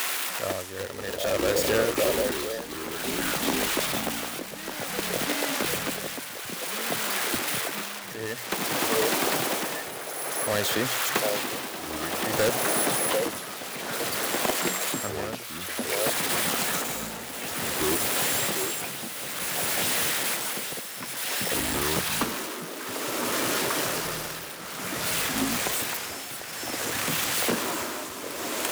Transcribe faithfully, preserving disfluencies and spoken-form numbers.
Oh, good. I'm gonna get shot by this jet. Okay. one H P. He's dead. I'm here.